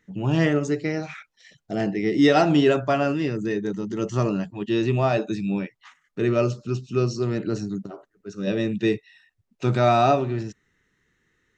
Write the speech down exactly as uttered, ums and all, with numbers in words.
mujer, no sé qué, ah, a la gente que, y eran, mí, eran panas míos de, de, de, del otro salón, era como yo decimos A, él decimos B, pero igual los, los, los, los, los insultaba, porque, pues obviamente tocaba, porque pues,